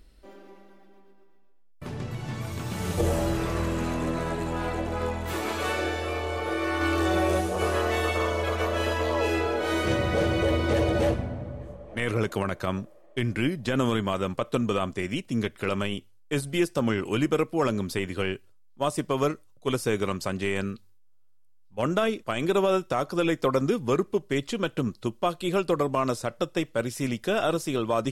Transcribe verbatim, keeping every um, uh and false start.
நேயர்களுக்கு வணக்கம். இன்று ஜனவரி மாதம் பத்தொன்பதாம் தேதி திங்கட்கிழமை. எஸ்பிஎஸ் தமிழ் ஒலிபரப்பு வழங்கும் செய்திகள். வாசிப்பவர் குலசேகரம் சஞ்சயன். பொண்டாய் பயங்கரவாத தாக்குதலை தொடர்ந்து வெறுப்பு பேச்சு மற்றும் துப்பாக்கிகள் தொடர்பான சட்டத்தை பரிசீலிக்க அரசியல்வாதி